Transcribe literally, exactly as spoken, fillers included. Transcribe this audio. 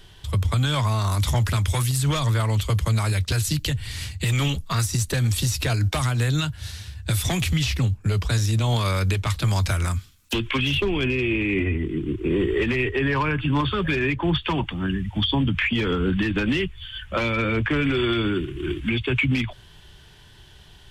Entrepreneur, un tremplin provisoire vers l'entrepreneuriat classique et non un système fiscal parallèle. Franck Michelon, le président euh, départemental. Notre position, elle est, elle est, elle est relativement simple, elle est constante. Elle est constante depuis euh, des années, euh, que le, le statut de micro